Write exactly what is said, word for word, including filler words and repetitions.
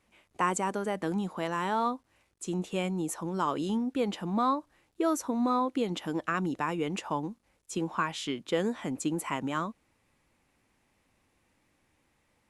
大家都在等你回来哦。今天你从老鹰变成猫，又从猫变成阿米巴原虫，进化史真很精彩喵。